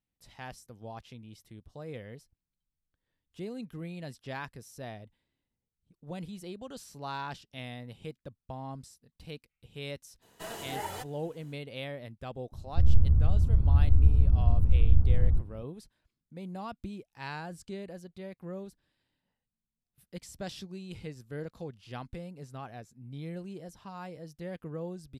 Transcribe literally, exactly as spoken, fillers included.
test of watching these two players. Jalen Green, as Jack has said, when he's able to slash and hit the bombs, take hits, and float in midair and double clutch, it does remind me of a Derrick Rose. May not be as good as a Derrick Rose, especially his vertical jumping is not as nearly as high as Derrick Rose